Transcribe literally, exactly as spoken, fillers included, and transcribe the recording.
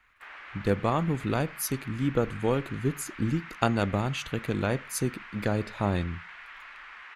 Der Bahnhof Leipzig-Liebertwolkwitz liegt an der Bahnstrecke Leipzig–Geithain.